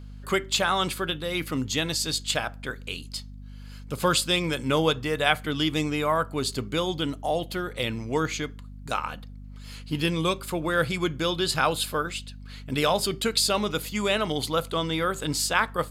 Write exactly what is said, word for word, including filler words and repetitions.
Quick challenge for today from Genesis chapter eight. The first thing that Noah did after leaving the ark was to build an altar and worship God. He didn't look for where he would build his house first, and he also took some of the few animals left on the earth and sacrificed